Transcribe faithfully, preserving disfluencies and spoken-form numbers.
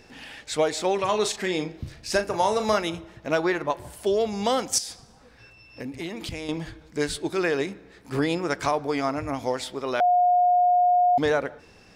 So I sold all this cream, sent them all the money, and I waited about four months. And in came this ukulele, green with a cowboy on it and a horse with a lap made out of